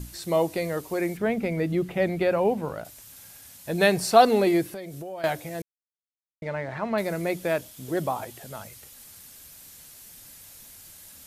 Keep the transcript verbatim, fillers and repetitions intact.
smoking or quitting drinking, that you can get over it. And then suddenly you think, boy, I can't, and I, how am I going to make that ribeye tonight?